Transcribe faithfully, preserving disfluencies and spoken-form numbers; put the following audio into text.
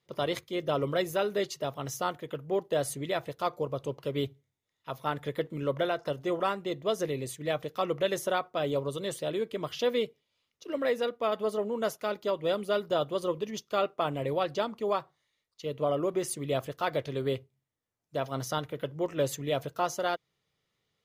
په تاریخ کې دا لومړی ځل دی چې د افغانستان کرکټ بورډ د سویلي افریقا کوربه‌توب کوي. افغان کرکټ ملي لوبډله تر دې وړاندې دوه ځلې له سویلي افریقا لوبډلې سره په یو ورځنیو سیالیو کې مخ شوې چې لومړی ځل په دوه زره نولس کال کې او دویم ځل د دوه زره درویشت کال په نړیوال جام کې و چې دواړه لوبې سویلي افریقا ګټلې وې. د افغانستان کرکټ بورډ له سویلي افریقا سره